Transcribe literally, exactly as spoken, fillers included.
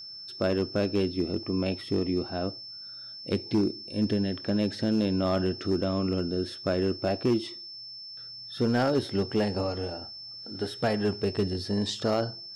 Spyro package, you have to make sure you have active internet connection in order to download the Spyro package. So now it's look like our uh, the Spyro package is installed.